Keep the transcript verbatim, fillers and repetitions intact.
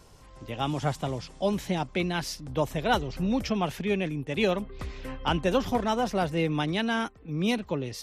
Llegamos hasta los once, apenas doce grados, mucho más frío en el interior, ante dos jornadas, las de mañana miércoles